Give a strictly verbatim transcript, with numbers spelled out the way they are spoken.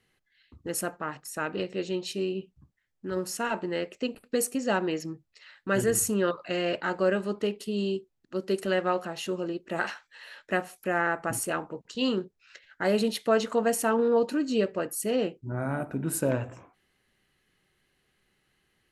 nessa parte, sabe? É que a gente não sabe, né? Que tem que pesquisar mesmo. Mas Uhum. assim, ó, é, agora eu vou ter que vou ter que levar o cachorro ali para para passear um pouquinho. Aí a gente pode conversar um outro dia, pode ser? Ah, tudo certo.